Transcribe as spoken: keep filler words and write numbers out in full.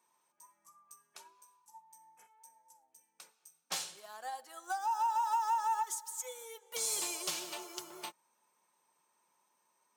Я родилась в Сибири.